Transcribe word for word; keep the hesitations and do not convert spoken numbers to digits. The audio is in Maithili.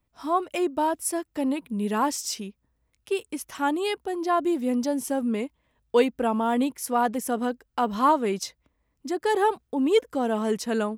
हम एहि बातसँ कनेक निराश छी कि स्थानीय पंजाबी व्यंजनसभमे ओहि प्रामाणिक स्वादसभक अभाव अछि जकर हम उम्मीद कऽ रहल छलहुँ।